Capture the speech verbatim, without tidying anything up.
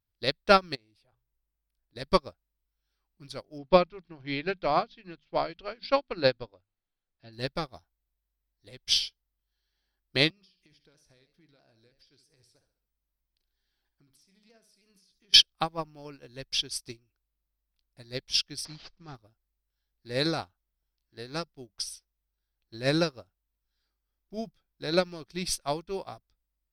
Leptamecher. Leppere. Unser Opa tut noch hele da, sind zwei, drei Schoppe leppere. Ein Lepperer. Läppsch. Mensch, ist das halt wieder ein läppsches Essen. Am Ziljasins ist aber mal ein läppsches Ding. Ein läppsch Gesicht machen. Lella. Lella Buchs. Lellere. Bub, leller mal gleich das Auto ab.